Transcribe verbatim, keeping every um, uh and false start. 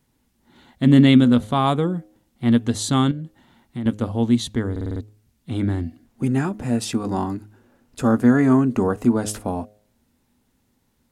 In the name of the Father, and of the Son, and of the Holy Spirit. Amen. We now pass you along to our very own Dorothy Westfall.